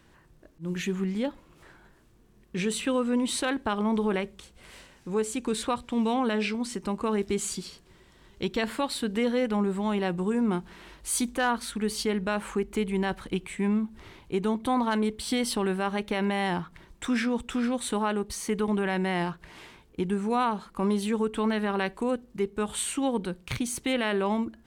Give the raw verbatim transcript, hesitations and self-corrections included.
Donc je vais vous le lire. « Je suis revenu seul par l'Andrelec. Voici qu'au soir tombant, l'ajon s'est encore épaissi. Et qu'à force d'errer dans le vent et la brume, si tard sous le ciel bas fouetté d'une âpre écume, et d'entendre à mes pieds sur le varech amer, toujours, toujours sera l'obsédant de la mer, et de voir, quand mes yeux retournaient vers la côte, des peurs sourdes crisper la langue,